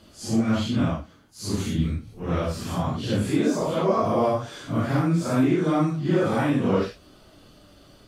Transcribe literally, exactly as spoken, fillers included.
so nach China zu fliegen oder zu fahren. Ich empfehle es auf Dauer, aber man kann sein Leben lang hier rein in Deutschland